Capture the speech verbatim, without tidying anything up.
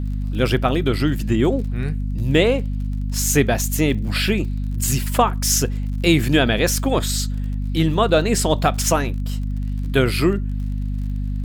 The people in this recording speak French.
Là, j'ai parlé de jeux vidéo, mm. mais Sébastien Boucher, dit Fox, est venu à ma rescousse. Il m'a donné son top cinq de jeux